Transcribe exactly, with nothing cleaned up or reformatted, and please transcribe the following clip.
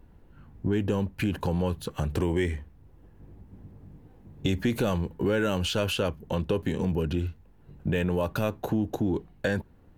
wey don peel comot and throway. E pick am, wear am sharp sharp on top im own body, then waka cool cool enter